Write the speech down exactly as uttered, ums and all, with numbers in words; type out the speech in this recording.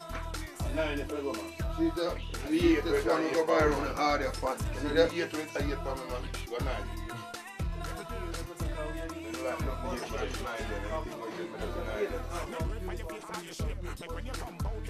nine for go, man. See that? We ate this one, we go buy around the hard fun. You know that eight with a eight for me, man. You go nine. You know like nothing, you go nine then. Anything we give me does nine then.